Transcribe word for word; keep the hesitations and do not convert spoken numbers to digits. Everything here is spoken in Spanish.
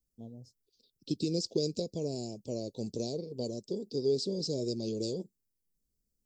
Vamos. ¿Tú tienes cuenta para, para comprar barato todo eso? O sea, de mayoreo.